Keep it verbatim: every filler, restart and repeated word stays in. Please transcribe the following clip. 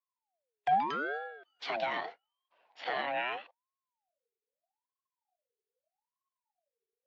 자기야, 사랑해.